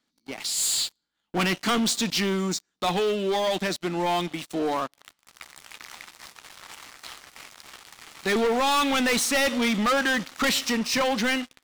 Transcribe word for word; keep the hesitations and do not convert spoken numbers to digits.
Yes. When it comes to Jews, the whole world has been wrong before. They were wrong when they said we murdered Christian children.